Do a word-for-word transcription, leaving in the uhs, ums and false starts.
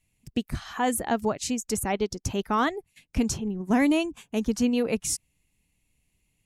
because of what she's decided to take on, continue learning and continue ex-